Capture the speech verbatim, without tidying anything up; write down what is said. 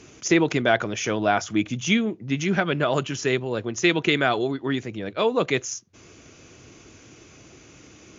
Sable came back on the show last week. Did you did you have a knowledge of Sable? Like when Sable came out, what were you thinking? Like, oh look, it's